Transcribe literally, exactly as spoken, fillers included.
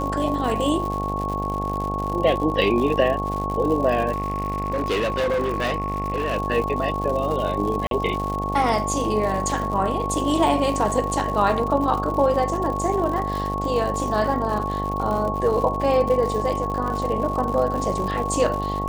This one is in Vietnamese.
Cô em hỏi đi. Tính ra cũng tiện với ta. Ủa nhưng mà anh chị là thuê bao nhiêu tháng? Thế là thuê cái bát cái đó là nhiêu tháng chị? À chị uh, chọn gói ấy. Chị nghĩ là em nên thỏa thuận chọn gói, nếu không họ cứ bôi ra chắc là chết luôn á. Thì uh, chị nói rằng là uh, từ ok bây giờ chú dạy cho con cho đến lúc con bơi con trả chú hai triệu.